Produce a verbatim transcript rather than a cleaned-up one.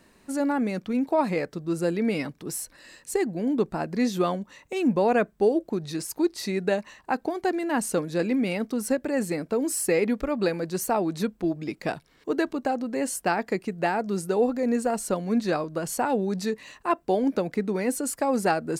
armazenamento incorreto dos alimentos. Segundo o Padre João, embora pouco discutida, a contaminação de alimentos representa um sério problema de saúde pública. O deputado destaca que dados da Organização Mundial da Saúde apontam que doenças causadas